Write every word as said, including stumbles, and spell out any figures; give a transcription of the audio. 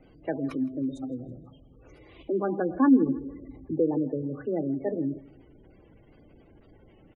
que a continuación desarrollaremos. En cuanto al cambio de la metodología de intervenir,